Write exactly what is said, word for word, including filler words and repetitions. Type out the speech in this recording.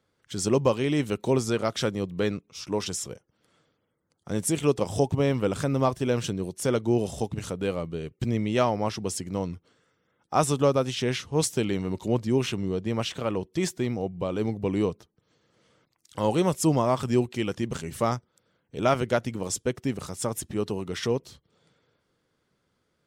שזה לא בריא לי, וכל זה רק שאני עוד בן שלוש עשרה. אני צריך להיות רחוק מהם, ולכן אמרתי להם שאני רוצה לגור רחוק מחדרה, בפנימייה או משהו בסגנון. אז עוד לא ידעתי שיש הוסטלים ומקומות דיור שמיועדים מה שקרה לאוטיסטים או בעלי מוגבלויות. ההורים מצאו מערך דיור קהילתי בחיפה, אליו הגעתי כבר ספקטי וחסר ציפיות או רגשות.